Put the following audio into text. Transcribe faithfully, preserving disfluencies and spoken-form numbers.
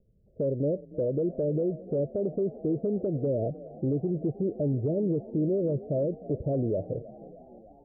Sir मैं पैदल पैदल चौपड़ से स्टेशन तक गया, लेकिन किसी अनजान व्यक्ति ने वह शायद उठा लिया है।